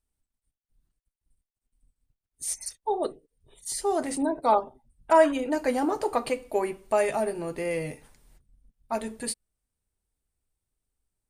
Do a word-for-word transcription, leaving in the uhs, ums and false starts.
そう、そうです。なんか、あ、いえ、なんか山とか結構いっぱいあるので、アルプス